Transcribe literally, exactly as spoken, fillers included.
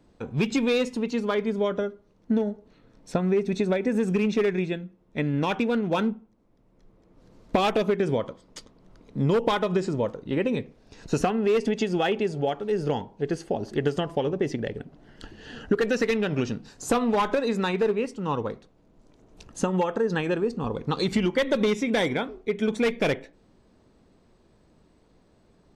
Which waste which is white is water? No. Some waste which is white is this green shaded region, and not even one part of it is water. No part of this is water. You're getting it? So some waste which is white is water is wrong. It is false. It does not follow the basic diagram. Look at the second conclusion. Some water is neither waste nor white. Some water is neither waste nor white. Now, if you look at the basic diagram, it looks like correct.